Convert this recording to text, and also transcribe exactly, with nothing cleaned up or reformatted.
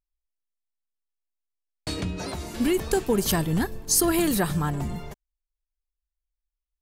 নৃত্য পরিচালনা সোহেল রহমান।